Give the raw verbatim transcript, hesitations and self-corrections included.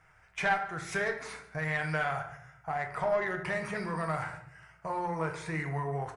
chapter six, and uh, I call your attention. We're going to, oh, let's see where we'll